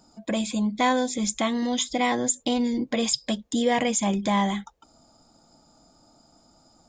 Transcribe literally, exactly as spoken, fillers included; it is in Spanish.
presentados están mostrados en perspectiva resaltada.